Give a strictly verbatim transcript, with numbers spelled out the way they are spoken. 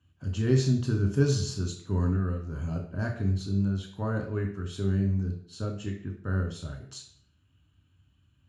Adjacent to the physicist corner of the hut, Atkinson is quietly pursuing the subject of parasites.